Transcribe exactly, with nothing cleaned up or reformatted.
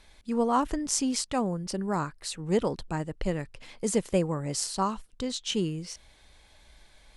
You will often see stones and rocks riddled by the Piddock as if they were as soft as cheese.